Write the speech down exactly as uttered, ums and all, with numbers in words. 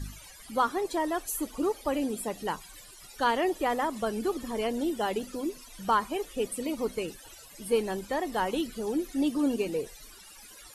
वाहन चालक सुखरूपपणे निसटला, कारण त्याला बंदूकधाऱ्यांनी गाडीतून बाहेर खेचले होते, जे नंतर गाडी घेऊन निघून गेले.